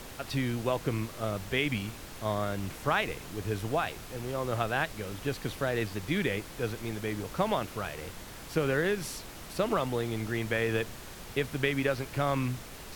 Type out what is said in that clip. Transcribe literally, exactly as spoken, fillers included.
to welcome a baby on Friday with his wife, and we all know how that goes. Just because Friday's the due date doesn't mean the baby will come on Friday. So there is some rumbling in Green Bay that if the baby doesn't come